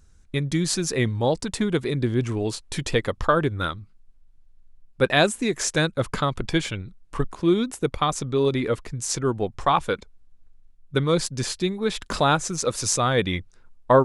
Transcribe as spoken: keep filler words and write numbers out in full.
induces a multitude of individuals to take a part in them. But as the extent of competition precludes the possibility of considerable profit, the most distinguished classes of society are